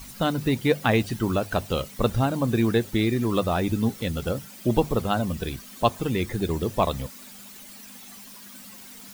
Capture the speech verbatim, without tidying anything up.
സ്ഥാനത്തേക്ക് അയച്ചിട്ടുള്ള കത്ത് പ്രധാനമന്ത്രിയുടെ പേരിലുള്ളതായിരുന്നു എന്നത് ഉപപ്രധാനമന്ത്രി പത്രലേഖകരോട് പറഞ്ഞു.